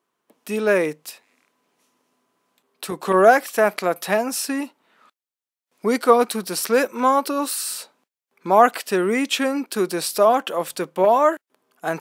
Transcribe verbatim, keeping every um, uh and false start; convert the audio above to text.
delayed. To correct that latency, we go to the slip modus, mark the region to the start of the bar and